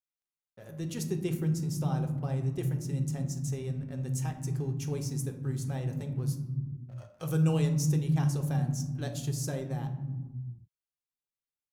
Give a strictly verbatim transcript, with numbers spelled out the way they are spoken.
the just the difference in style of play, the difference in intensity, and, and the tactical choices that Bruce made, I think was of annoyance to Newcastle fans. Let's just say that.